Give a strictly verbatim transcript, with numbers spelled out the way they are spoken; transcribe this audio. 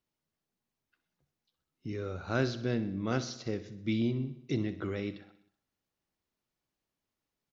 Your husband must have been in a great